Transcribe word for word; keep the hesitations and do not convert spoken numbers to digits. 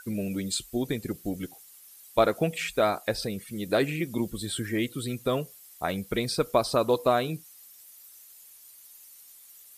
o mundo em disputa entre o público. Para conquistar essa infinidade de grupos e sujeitos, então, a imprensa passa a adotar a